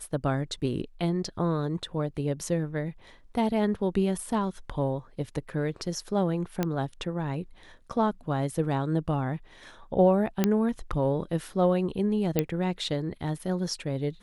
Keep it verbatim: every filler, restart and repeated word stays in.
the bar to be end on toward the observer, that end will be a south pole if the current is flowing from left to right, clockwise around the bar, or a north pole if flowing in the other direction, as illustrated